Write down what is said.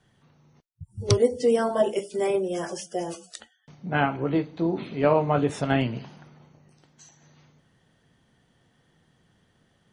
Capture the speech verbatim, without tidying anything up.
ولدت يوم الاثنين يا أستاذ. نعم، ولدت يوم الاثنين.